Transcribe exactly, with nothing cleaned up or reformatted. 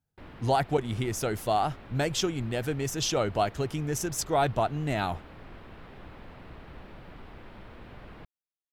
Like what you hear so far? Make sure you never miss a show by clicking the subscribe button now.